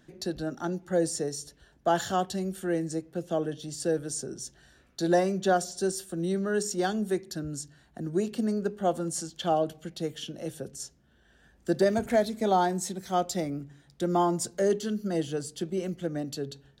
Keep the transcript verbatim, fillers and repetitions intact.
and unprocessed by Gauteng Forensic Pathology Services, delaying justice for numerous young victims and weakening the province's child protection efforts. The Democratic Alliance in Gauteng demands urgent measures to be implemented